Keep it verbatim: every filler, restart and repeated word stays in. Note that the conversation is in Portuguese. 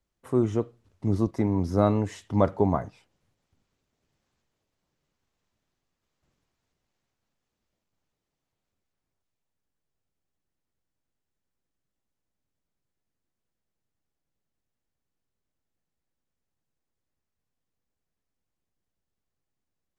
Foi o jogo que nos últimos anos te marcou mais?